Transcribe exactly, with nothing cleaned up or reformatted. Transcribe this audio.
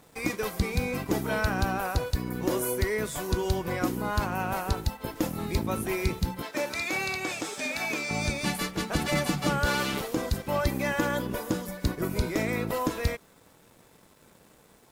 Eu vim comprar, você jurou me amar, vim fazer feliz. Até quando foi anos eu me envolver.